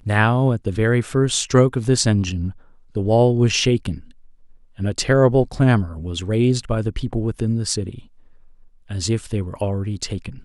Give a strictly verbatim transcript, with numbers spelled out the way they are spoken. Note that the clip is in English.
Now, at the very first stroke of this engine, the wall was shaken, and a terrible clamor was raised by the people within the city, as if they were already taken.